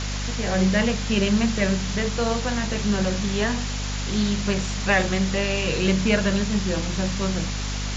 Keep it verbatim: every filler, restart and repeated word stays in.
Que ahorita le quieren meter de todo con la tecnología y pues realmente le pierden el sentido a muchas cosas.